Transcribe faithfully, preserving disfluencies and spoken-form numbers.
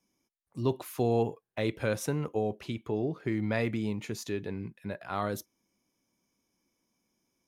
look for a person or people who may be interested in, and are as